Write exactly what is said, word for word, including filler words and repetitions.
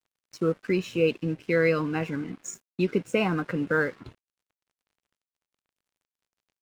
to appreciate imperial measurements. You could say I'm a convert.